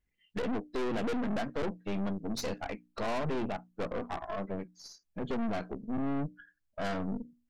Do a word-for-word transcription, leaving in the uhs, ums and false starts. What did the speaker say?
để mục tiêu là bên mình bán tốt thì mình cũng sẽ phải có đi gặp gỡ họ, rồi nói chung là cũng uh,